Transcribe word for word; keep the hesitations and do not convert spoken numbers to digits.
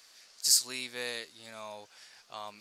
just leave it, you know, um,